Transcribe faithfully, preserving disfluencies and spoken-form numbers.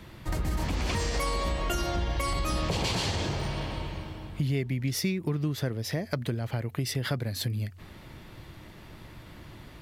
ये BBC Urdu service है। अब्दुल्ला फारूकी से खबरें सुनिए।